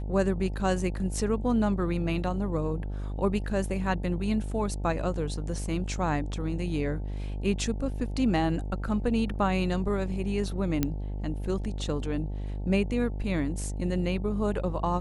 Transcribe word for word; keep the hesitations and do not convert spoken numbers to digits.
whether because a considerable number remained on the road or because they had been reinforced by others of the same tribe during the year, a troop of fifty men, accompanied by a number of hideous women and filthy children, made their appearance in the neighborhood of